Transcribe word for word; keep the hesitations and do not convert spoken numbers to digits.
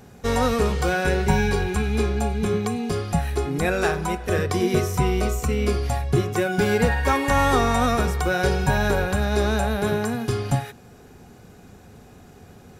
Bali ngelami tradisi di Jemir Tongos bener.